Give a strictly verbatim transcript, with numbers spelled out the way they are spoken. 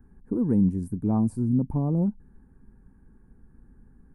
Who arranges the glasses in the parlour?